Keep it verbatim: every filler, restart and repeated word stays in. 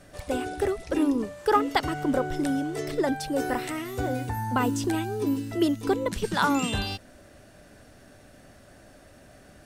แต่กรุบรูกร้อนแต่บากำรบพลิ้มขลันเฉยประหารใบชงั้นมีนก้นน้ำพริบละอ